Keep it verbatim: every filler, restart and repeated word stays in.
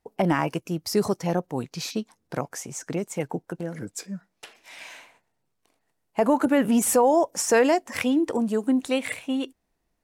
eine eigene psychotherapeutische Praxis. Grüezi, Herr Guggenbiel. Grüezi. Herr Guggenbiel, wieso sollen Kinder und Jugendliche